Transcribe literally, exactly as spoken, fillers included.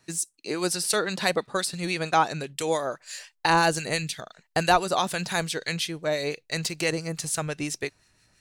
it was a certain type of person who even got in the door as an intern. And that was oftentimes your entryway into getting into some of these big